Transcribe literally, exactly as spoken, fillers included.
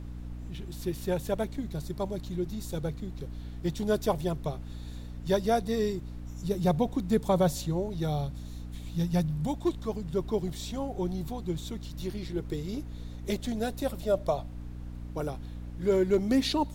c'est Habakkuk, hein, c'est pas moi qui le dis, c'est Habakkuk. Et tu n'interviens pas. Il y a, il y a des, il y a, il y a beaucoup de dépravation, il y a, il y a, il y a beaucoup de, corrup- de corruption au niveau de ceux qui dirigent le pays, et tu n'interviens pas. Voilà. Le, le méchant